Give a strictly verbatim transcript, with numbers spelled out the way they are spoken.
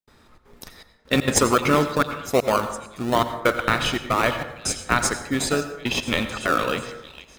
In its original planned form, the line would have actually bypassed Asakusa Station entirely.